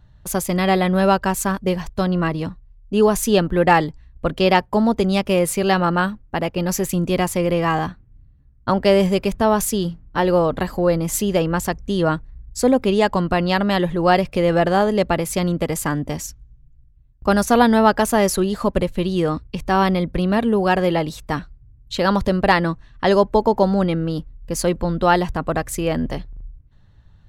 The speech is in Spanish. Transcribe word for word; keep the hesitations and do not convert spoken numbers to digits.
a cenar a la nueva casa de Gastón y Mario. Digo así en plural, porque era cómo tenía que decirle a mamá para que no se sintiera segregada. Aunque desde que estaba así, algo rejuvenecida y más activa, solo quería acompañarme a los lugares que de verdad le parecían interesantes. Conocer la nueva casa de su hijo preferido estaba en el primer lugar de la lista. Llegamos temprano, algo poco común en mí, que soy puntual hasta por accidente.